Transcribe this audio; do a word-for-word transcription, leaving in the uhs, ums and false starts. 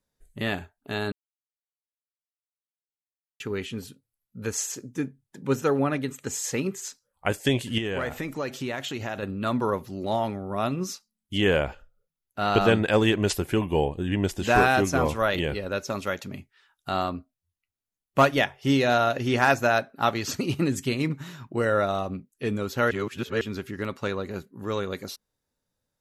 Yeah, and situations. This did, was there one against the Saints? I think yeah. Where I think like he actually had a number of long runs. Yeah, um, but then Elliott missed the field goal. He missed the short field goal. That sounds right. Yeah. yeah, that sounds right to me. Um, but yeah, he uh, he has that obviously in his game where um, in those hurry situations, if you're going to play like a really like a